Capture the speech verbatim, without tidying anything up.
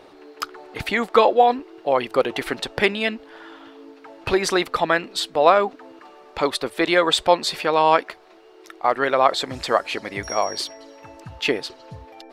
If you've got one, or you've got a different opinion, please leave comments below. Post a video response if you like. I'd really like some interaction with you guys. Cheers.